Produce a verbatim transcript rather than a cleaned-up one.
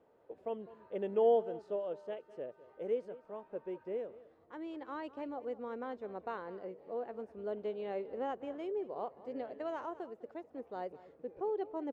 But from in a northern sort of sector, it is a proper big deal. I mean, I came up with my manager and my band, everyone's from London, you know, they were like, the Illumi what? Didn't know, they were like, oh, I thought it was the Christmas lights. We pulled up on the